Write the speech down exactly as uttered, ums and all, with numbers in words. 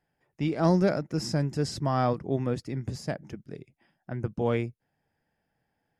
The elder at the center smiled almost imperceptibly, and the boy